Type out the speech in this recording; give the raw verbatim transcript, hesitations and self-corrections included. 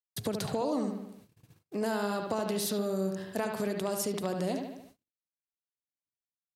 спортхолом на, по адресу Раковары двадцать два Д.